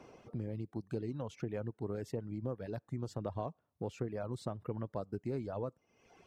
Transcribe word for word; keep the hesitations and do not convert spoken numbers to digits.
මෙවැනි පුද්ගලයින් ඕස්ට්‍රේලියානු පුරවැසියන් වීම වැළැක්වීම සඳහා ඕස්ට්‍රේලියානු සංක්‍රමණ පද්ධතිය යවත්